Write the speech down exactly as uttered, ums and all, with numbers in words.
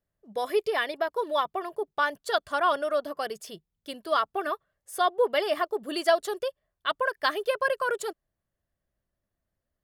ବହିଟି ଆଣିବାକୁ ମୁଁ ଆପଣଙ୍କୁ ପାଞ୍ଚ ଥର ଅନୁରୋଧ କରିଛି, କିନ୍ତୁ ଆପଣ ସବୁବେଳେ ଏହାକୁ ଭୁଲି ଯାଉଛନ୍ତି। ଆପଣ କାହିଁକି ଏପରି କରୁଛନ୍ତି?